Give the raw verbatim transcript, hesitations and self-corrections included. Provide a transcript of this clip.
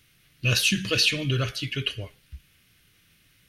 La suppression de l'article trois.